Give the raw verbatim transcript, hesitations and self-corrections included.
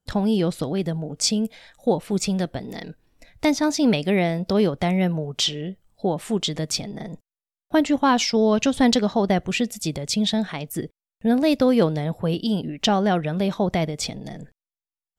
同意有所谓的母亲或父亲的本能，但相信每个人都有担任母职或父职的潜能。换句话说，就算这个后代不是自己的亲生孩子，人类都有能回应与照料人类后代的潜能。